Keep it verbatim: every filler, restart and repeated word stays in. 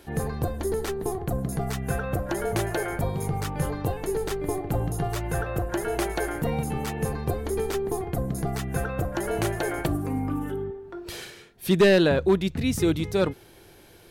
Fidèles auditrices et auditeurs,